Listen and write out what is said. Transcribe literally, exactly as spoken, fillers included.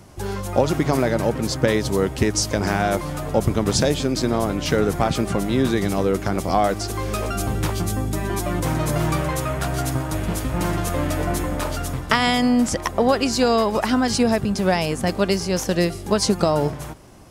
Also become like an open space where kids can have open conversations, you know, and share their passion for music and other kind of arts. And what is your, how much are you hoping to raise? Like, what is your sort of, what's your goal?